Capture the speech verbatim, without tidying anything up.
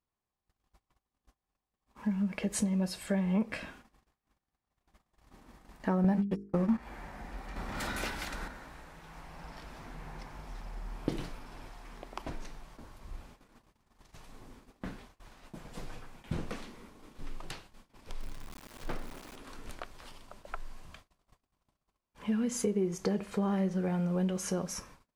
Oh, the kid's name was Frank. Elementary school. You always see these dead flies around the windowsills.